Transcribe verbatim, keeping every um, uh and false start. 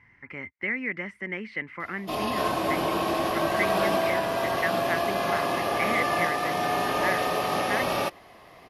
They're your destination for unbeatable savings, from premium gifts to trespassing flowers and irresistible desserts.